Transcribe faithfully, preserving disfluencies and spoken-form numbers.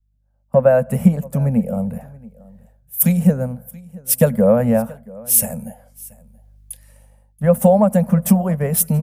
har været det helt dominerende. Friheden skal gøre jer sande. Vi har formet den kultur i Vesten